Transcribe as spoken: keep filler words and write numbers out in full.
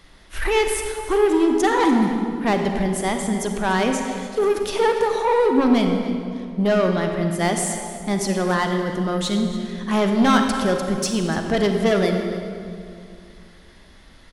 Fritz, what have you done? Cried the princess in surprise. You have killed the whole woman. No, my princess, answered Aladdin with emotion. I have not killed Fatima, but a villain.